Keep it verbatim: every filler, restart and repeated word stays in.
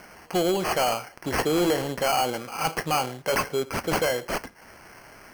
Purusha, die Seele hinter allem, Atman, das höchste Selbst.